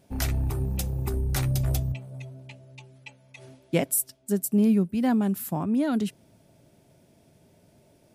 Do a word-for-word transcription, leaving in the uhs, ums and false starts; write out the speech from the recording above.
Jetzt sitzt Niljo Biedermann vor mir und ich